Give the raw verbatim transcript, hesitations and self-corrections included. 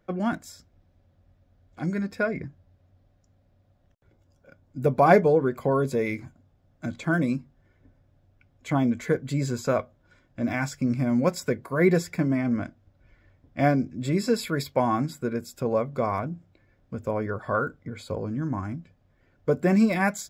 once. I'm going to tell you. The Bible records a attorney trying to trip Jesus up and asking him, what's the greatest commandment? And Jesus responds that it's to love God with all your heart, your soul, and your mind. But then he adds